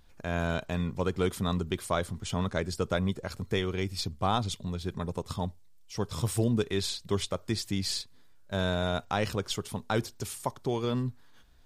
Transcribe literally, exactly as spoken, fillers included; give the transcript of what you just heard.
Uh, en wat ik leuk vind aan de Big Five van persoonlijkheid is dat daar niet echt een theoretische basis onder zit, maar dat dat gewoon soort gevonden is door statistisch uh, eigenlijk soort van uit te factoren